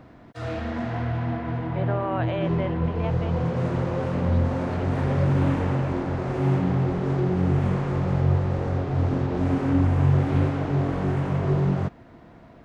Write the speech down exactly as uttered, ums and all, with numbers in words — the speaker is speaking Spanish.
Pero el, el L A P